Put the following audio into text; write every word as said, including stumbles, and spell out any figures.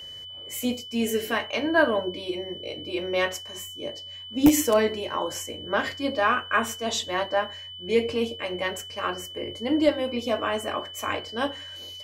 sieht diese Veränderung, die, in, die im März passiert, wie soll die aussehen? Mach dir da Ass der Schwerter wirklich ein ganz klares Bild. Nimm dir möglicherweise auch Zeit, ne?